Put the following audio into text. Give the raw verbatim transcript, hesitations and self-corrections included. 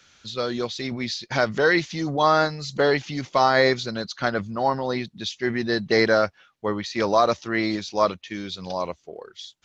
So you'll see we have very few ones, very few fives, and it's kind of normally distributed data where we see a lot of threes, a lot of twos, and a lot of fours.